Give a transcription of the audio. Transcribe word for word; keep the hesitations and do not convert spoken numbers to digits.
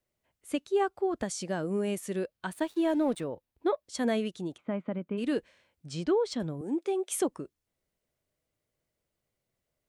関谷光太氏が運営する旭屋農場の社内ウィキに記載されている自動車の運転規則。